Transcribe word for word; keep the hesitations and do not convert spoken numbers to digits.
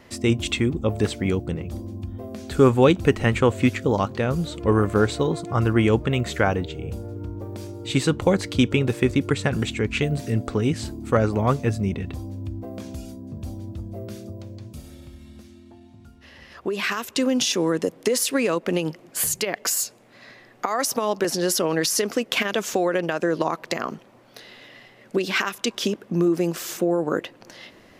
Stage two of this reopening. To avoid potential future lockdowns or reversals on the reopening strategy. She supports keeping the fifty percent restrictions in place for as long as needed. We have to ensure that this reopening sticks. Our small business owners simply can't afford another lockdown. We have to keep moving forward.